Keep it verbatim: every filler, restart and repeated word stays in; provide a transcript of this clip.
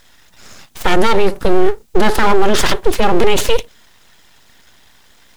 فده بيكون ده طبعا ملوش حد فيه، ربنا يشفيه.